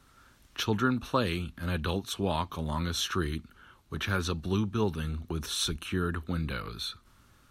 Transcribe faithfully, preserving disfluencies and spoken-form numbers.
Children play and adults walk along a street which has a blue building with secured windows.